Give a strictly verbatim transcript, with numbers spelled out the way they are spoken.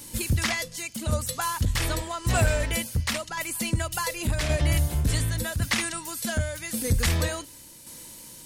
Keep the ratchet close by. Someone murdered. Nobody seen, nobody heard it. Just another funeral service. Niggas will